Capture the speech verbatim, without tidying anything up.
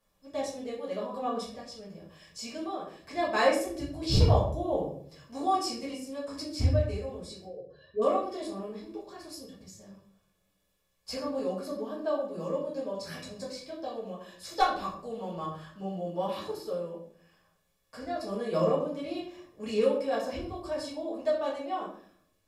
그때 하시면 되고 내가 헌금하고 싶다 하시면 돼요. 지금은 그냥 말씀 듣고 힘없고 무거운 짐들이 있으면 그 좀 제발 내려놓으시고 여러분들이 저는 행복하셨으면 좋겠어요. 제가 뭐 여기서 뭐 한다고 뭐 여러분들 뭐 잘 정착시켰다고 뭐 수당 받고 뭐 막 뭐 뭐 뭐 하고 있어요. 그냥 저는 여러분들이 우리 예원교회 와서 행복하시고 응답받으면